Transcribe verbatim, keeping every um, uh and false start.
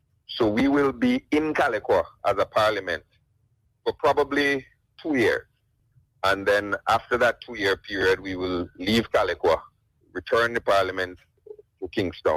So we will be in Calico as a parliament for probably two years. And then after that two-year period, we will leave Calico, return the parliament to Kingston.